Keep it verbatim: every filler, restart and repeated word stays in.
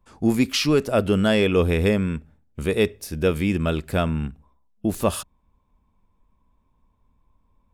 וביקשו את אדוני אלוהיהם, ואת דוד מלכם, ופח